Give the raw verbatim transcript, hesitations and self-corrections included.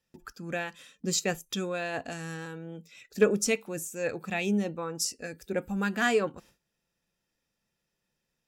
które doświadczyły, um, które uciekły z Ukrainy, bądź które pomagają